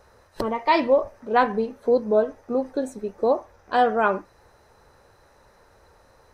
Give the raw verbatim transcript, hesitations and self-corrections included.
Maracaibo Rugby Football Club clasificó al round.